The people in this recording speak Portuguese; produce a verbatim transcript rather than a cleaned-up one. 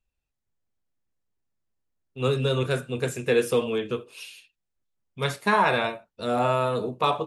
Nu- nu- Nunca, nunca se interessou muito. Mas, cara, ah, o papo